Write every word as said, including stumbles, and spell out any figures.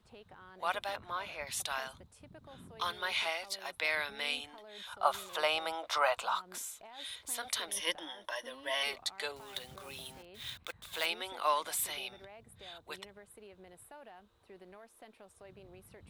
What about my hairstyle? On my head, I bear a mane of flaming dreadlocks, sometimes hidden by the red, gold and green, but flaming all the same. With University of Minnesota through the North Central Soybean Research